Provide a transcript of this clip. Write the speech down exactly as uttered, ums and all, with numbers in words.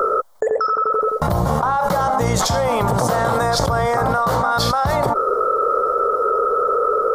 I've got these dreams and they're playing on my mind.